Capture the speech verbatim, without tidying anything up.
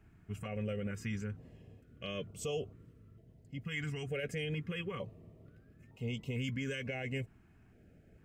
He was five and eleven that season. Uh, so he played his role for that team and he played well. Can he, can he be that guy again?